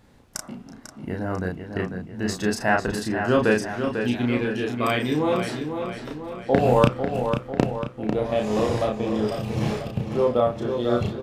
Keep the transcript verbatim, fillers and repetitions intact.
you know, that, you know, that, that this just happens to your drill bits, you can either just buy new ones, or, or, or, you go ahead and load them up in your drill doctor here.